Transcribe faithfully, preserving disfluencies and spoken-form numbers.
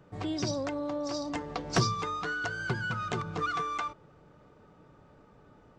ஓம்.